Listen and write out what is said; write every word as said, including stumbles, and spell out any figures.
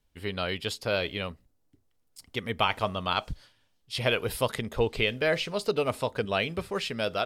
you now just to, you know, get me back on the map. She hit it with fucking Cocaine Bear. She must have done a fucking line before she made that.